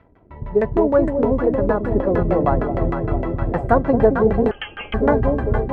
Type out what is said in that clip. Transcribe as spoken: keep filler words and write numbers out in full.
There are two ways to look at an obstacle in your life. As something that will be